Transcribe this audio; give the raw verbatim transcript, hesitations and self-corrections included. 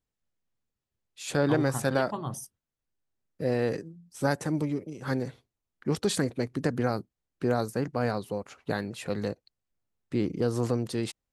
Şöyle Avukatla mesela yapamazsın. e, zaten bu yu- hani yurt dışına gitmek bir de biraz biraz değil bayağı zor. Yani şöyle bir yazılımcı